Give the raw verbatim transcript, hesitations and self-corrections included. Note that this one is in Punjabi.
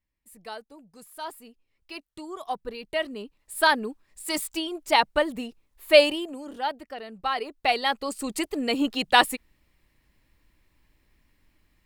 ਇਸ ਗੱਲ ਤੋਂ ਗੁੱਸਾ ਸੀ ਕੀ ਟੂਰ ਆਪਰੇਟਰ ਨੇ ਸਾਨੂੰ ਸਿਸਟੀਨ ਚੈਪਲ ਦੀ ਫੇਰੀ ਨੂੰ ਰੱਦ ਕਰਨ ਬਾਰੇ ਪਹਿਲਾਂ ਤੋਂ ਸੂਚਿਤ ਨਹੀਂ ਕੀਤਾ ਸੀ।